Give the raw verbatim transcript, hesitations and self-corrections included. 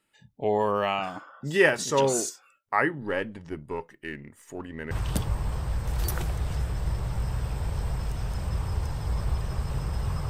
Or uh, yeah, so just... I read the book in forty minutes.